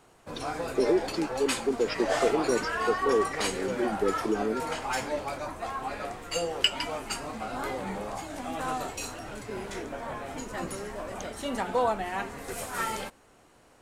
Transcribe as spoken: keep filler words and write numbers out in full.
Der Hochziehgrund Unterschrift verhindert, dass neue Keime in den Umwelt gelangen.現場嗰個係咪啊？